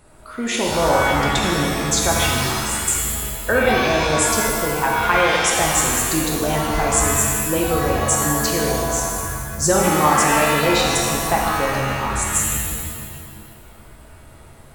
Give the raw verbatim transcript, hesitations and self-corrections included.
Crucial role in determining construction costs. Urban areas typically have higher expenses due to land prices, labor rates, and materials. Zoning laws and regulations can affect building costs.